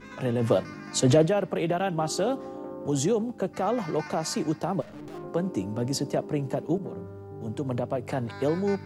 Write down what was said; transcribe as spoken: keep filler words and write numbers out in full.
relevan. Sejajar peredaran masa, muzium kekal lokasi utama penting bagi setiap peringkat umur untuk mendapatkan ilmu